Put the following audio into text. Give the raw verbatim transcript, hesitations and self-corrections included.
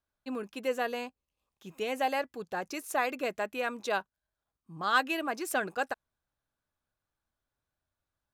म्हूण कितें जालें? कितेंय जाल्यार पुताचीच सायड घेता ती आमच्या. मागीर म्हाजी सणकता.